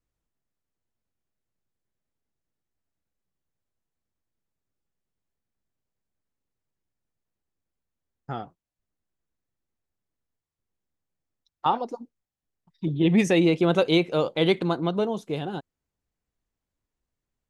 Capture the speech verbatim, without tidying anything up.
हाँ हाँ मतलब ये भी सही है कि मतलब एक एडिक्ट मत, मत बनो उसके, है ना।